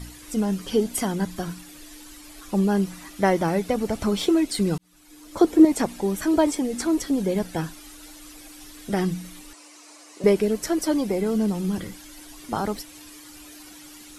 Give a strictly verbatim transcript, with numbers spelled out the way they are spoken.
하지만 개의치 않았다. 엄만 날 낳을 때보다 더 힘을 주며 커튼을 잡고 상반신을 천천히 내렸다. 난 내게로 천천히 내려오는 엄마를 말없이